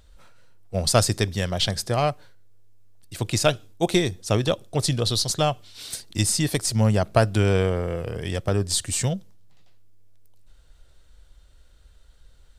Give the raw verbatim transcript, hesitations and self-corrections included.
bon, ça c'était bien, machin, et cetera. Il faut qu'il sache, ok, ça veut dire continue dans ce sens-là. Et si effectivement il n'y a pas de, il n'y a pas de discussion,